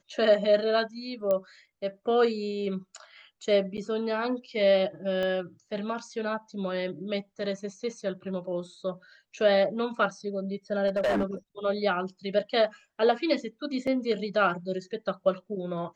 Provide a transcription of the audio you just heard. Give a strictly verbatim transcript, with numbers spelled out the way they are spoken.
Cioè è relativo e poi cioè, bisogna anche eh, fermarsi un attimo e mettere se stessi al primo posto, cioè non farsi condizionare da quello che Sempre. dicono gli altri, perché alla fine se tu ti senti in ritardo rispetto a qualcuno